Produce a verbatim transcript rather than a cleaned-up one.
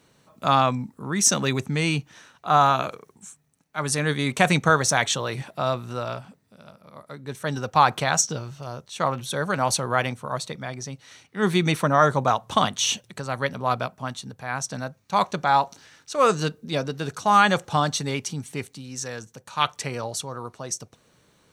Um, recently with me, uh, I was interviewed, Kathleen Purvis actually, of the uh, a good friend of the podcast of uh, Charlotte Observer and also writing for Our State Magazine, interviewed me for an article about Punch because I've written a lot about Punch in the past, and I talked about sort of the you know the, the decline of Punch in the eighteen fifties as the cocktail sort of replaced the